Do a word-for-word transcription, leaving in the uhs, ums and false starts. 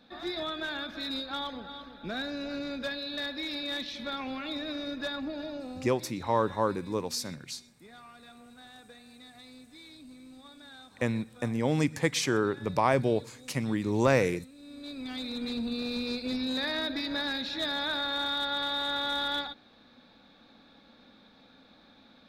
Guilty, hard-hearted little sinners. And, and the only picture the Bible can relay